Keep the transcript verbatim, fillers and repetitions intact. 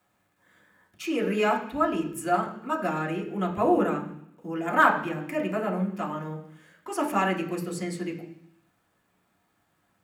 ci riattualizza magari una paura o la rabbia che arriva da lontano. Cosa fare di questo senso di